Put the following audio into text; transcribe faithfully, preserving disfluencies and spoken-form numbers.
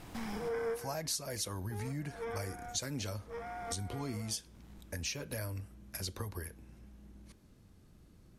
Flagged sites are reviewed by Zhengzha's employees and shut down as appropriate.